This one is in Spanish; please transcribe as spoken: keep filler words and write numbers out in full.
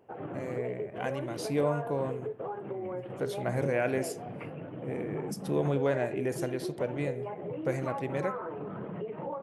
eh, animación con mm, personajes reales, eh, estuvo muy buena y le salió súper bien. Pues en la primera